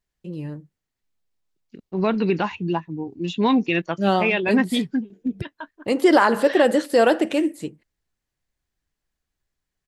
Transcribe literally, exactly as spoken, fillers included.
ايوه. وبرضه بيضحي بلحمه. مش ممكن التضحية اه اللي انا انت فيها. انت اللي على فكرة دي اختياراتك انت.